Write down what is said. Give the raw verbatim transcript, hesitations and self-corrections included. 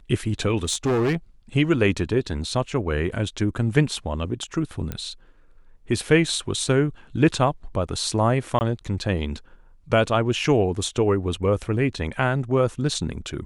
If he told a story, he related it in such a way as to convince one of its truthfulness. His face was so lit up by the sly fun it contained that I was sure the story was worth relating and worth listening to.